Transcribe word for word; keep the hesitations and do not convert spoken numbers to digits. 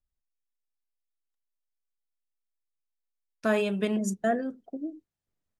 طيب بالنسبة لكم،